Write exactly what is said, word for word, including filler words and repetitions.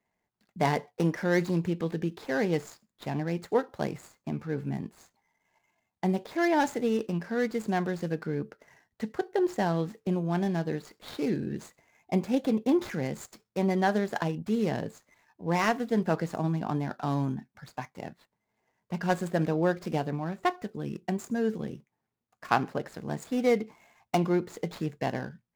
that encouraging people to be curious generates workplace improvements. And the curiosity encourages members of a group to put themselves in one another's shoes and take an interest in another's ideas rather than focus only on their own perspective. That causes them to work together more effectively and smoothly. Conflicts are less heated, and groups achieve better